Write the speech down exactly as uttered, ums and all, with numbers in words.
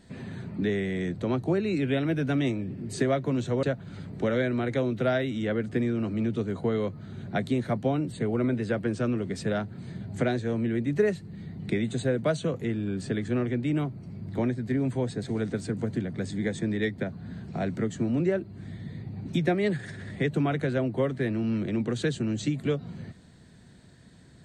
de Tomás Coeli, y realmente también se va con un sabor por haber marcado un try y haber tenido unos minutos de juego aquí en Japón, seguramente ya pensando en lo que será Francia dos mil veintitrés, que dicho sea de paso, el seleccionado argentino con este triunfo se asegura el tercer puesto y la clasificación directa al próximo Mundial. Y también esto marca ya un corte en un, en un proceso, en un ciclo